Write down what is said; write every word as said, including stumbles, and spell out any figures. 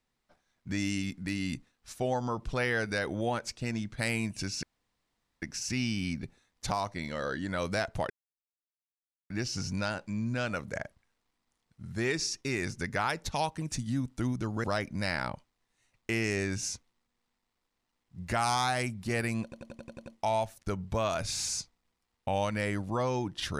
the the former player that wants Kenny Payne to succeed talking, or, you know, that part. This is not none of that. This is the guy talking to you through the right now is guy getting off the bus on a road trip.